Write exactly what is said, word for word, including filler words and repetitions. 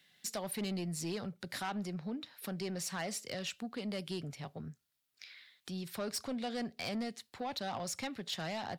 daraufhin in den See und begraben den Hund, von dem es heißt, er spuke in der Gegend herum. Die Volkskundlerin Annette Porter aus Cambridgeshire